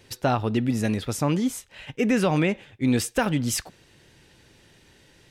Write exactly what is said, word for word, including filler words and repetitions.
Star au début des années soixante-dix, est désormais une star du disco.